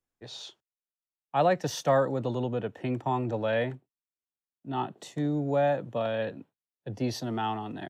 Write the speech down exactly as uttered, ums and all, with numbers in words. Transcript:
Yes. I like to start with a little bit of ping pong delay. Not too wet, but a decent amount on there.